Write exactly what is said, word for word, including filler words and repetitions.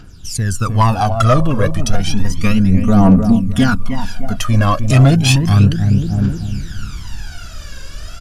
says that while our global reputation is gaining ground, the gap between our image and, and, and